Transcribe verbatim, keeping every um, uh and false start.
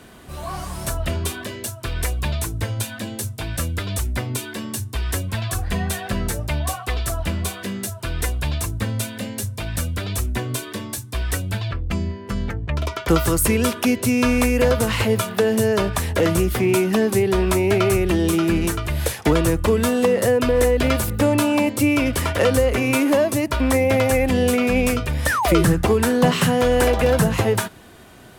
تفاصيل كتيرة بحبها اهي فيها بالملي، وانا كل امالي في دنيتي الاقيها بتملي، فيها كل حاجة بحبها.